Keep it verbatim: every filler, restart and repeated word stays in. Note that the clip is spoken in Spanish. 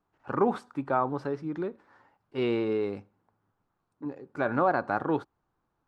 rústica, vamos a decirle. eh, Claro, no barata, rústica.